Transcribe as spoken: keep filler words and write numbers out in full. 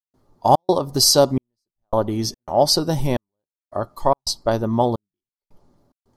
All of the sub-municipalities and also the hamlet are crossed by the Molenbeek.